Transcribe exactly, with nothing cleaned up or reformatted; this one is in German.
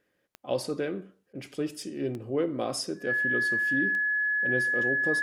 Außerdem entspricht sie in hohem Maße der Philosophie eines Europas